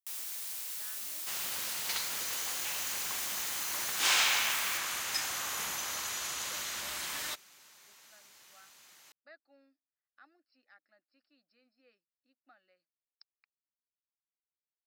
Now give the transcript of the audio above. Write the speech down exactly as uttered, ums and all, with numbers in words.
Bekun amuti Atlantique jenjie ikpanle.